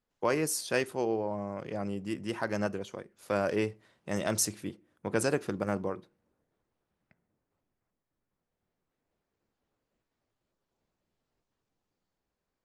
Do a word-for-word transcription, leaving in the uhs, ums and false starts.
كويس شايفه يعني دي دي حاجة نادرة شوية، فايه يعني امسك فيه. وكذلك في البنات برضه.